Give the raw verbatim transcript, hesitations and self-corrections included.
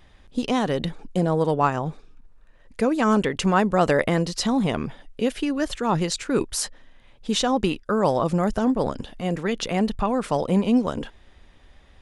He added, in a little while, "Go yonder to my brother, and tell him, if he withdraw his troops, he shall be Earl of Northumberland, and rich and powerful in England."